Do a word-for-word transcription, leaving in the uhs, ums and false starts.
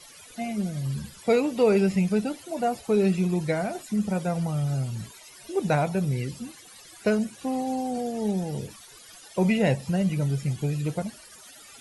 É, foi os dois, assim, foi tanto mudar as coisas de lugar, assim, pra dar uma mudada mesmo, tanto objetos, né, digamos assim, coisas de decorar.